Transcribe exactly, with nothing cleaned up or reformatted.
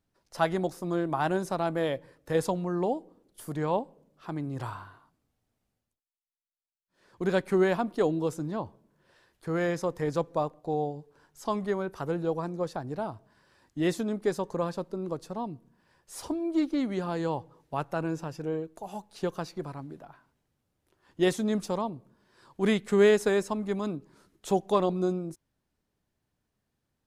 자기 목숨을 많은 사람의 대속물로 주려 함이니라. 우리가 교회에 함께 온 것은요, 교회에서 대접받고 섬김을 받으려고 한 것이 아니라 예수님께서 그러하셨던 것처럼 섬기기 위하여 왔다는 사실을 꼭 기억하시기 바랍니다. 예수님처럼 우리 교회에서의 섬김은 조건 없는